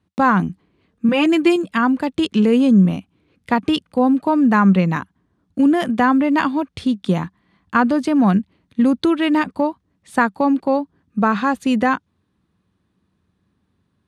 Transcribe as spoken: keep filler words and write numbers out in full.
ᱵᱟᱝ, ᱢᱮᱱ ᱤᱫᱟᱹᱧ ᱟᱢ ᱠᱟᱴᱤᱪ ᱞᱟᱹᱭᱟᱹᱧ ᱢᱮ, ᱠᱟᱴᱤᱪ ᱠᱚᱢ ᱠᱚᱢ ᱫᱟᱢ ᱨᱮᱱᱟᱜ᱾ ᱩᱱᱟᱹᱜ ᱫᱟᱢ ᱨᱮᱱᱟᱜ ᱦᱚᱸ ᱴᱷᱤᱠ ᱜᱮᱭᱟ, ᱟᱫᱚ ᱡᱮᱢᱚᱱ ᱞᱩᱛᱩᱨ ᱨᱮᱱᱟᱜ ᱠᱚ, ᱥᱟᱠᱚᱢ ᱠᱚ, ᱵᱟᱦᱟ ᱥᱤᱫ ᱟᱜ᱾